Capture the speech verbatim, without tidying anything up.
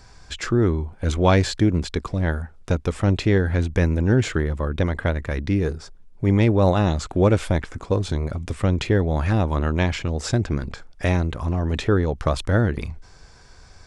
It's true, as wise students declare, that the frontier has been the nursery of our democratic ideas. We may well ask what effect the closing of the frontier will have on our national sentiment and on our material prosperity.